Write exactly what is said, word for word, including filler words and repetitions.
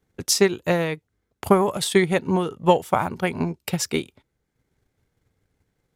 til at prøve at søge hen mod, hvor forandringen kan ske.